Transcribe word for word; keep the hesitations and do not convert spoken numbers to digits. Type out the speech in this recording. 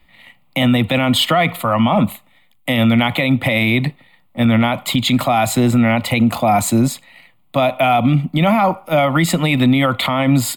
and they've been on strike for a month, and they're not getting paid, and they're not teaching classes, and they're not taking classes. But um, you know how uh, recently the New York Times